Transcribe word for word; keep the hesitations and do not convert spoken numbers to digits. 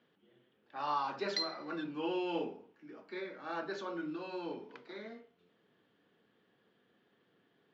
Ah, just want, want to know. Okay. Ah, just want to know. Okay.